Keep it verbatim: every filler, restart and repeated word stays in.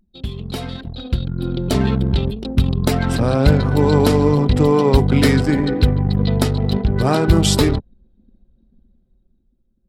Θα έχω το κλειδί πάνω στη